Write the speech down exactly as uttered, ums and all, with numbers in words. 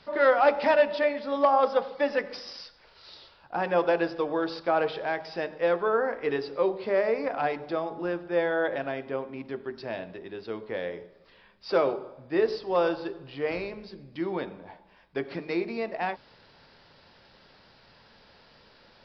I cannot change the laws of physics. I know that is the worst Scottish accent ever. It is okay. I don't live there, and I don't need to pretend. It is okay. So, this was James Doohan, the Canadian actor.